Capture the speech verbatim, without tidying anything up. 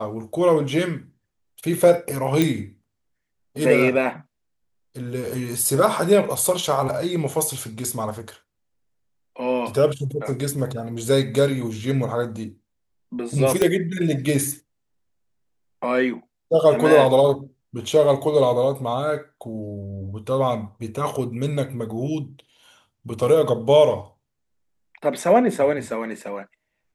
او الكوره والجيم في فرق رهيب. ايه زي ايه بقى؟ بقى؟ ال- السباحه دي ما بتاثرش على اي مفاصل في الجسم على فكره. ما اه. بتتعبش مفاصل جسمك، يعني مش زي الجري والجيم والحاجات دي. ومفيده بالظبط. جدا للجسم. ايوه. بتشغل كل تمام. العضلات بتشغل كل العضلات معاك، وطبعا بتاخد منك مجهود بطريقه جباره. طب ثواني ثواني ثواني ثواني،